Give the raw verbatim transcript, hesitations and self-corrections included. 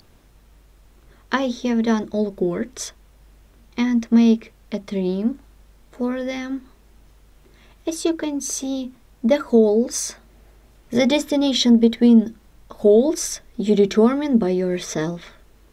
I have done all cords and make a trim for them. As you can see, the holes, the destination between holes you determine by yourself.